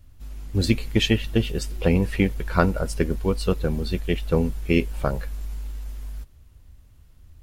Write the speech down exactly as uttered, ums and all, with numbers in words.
Musikgeschichtlich ist Plainfield bekannt als der Geburtsort der Musikrichtung P-Funk.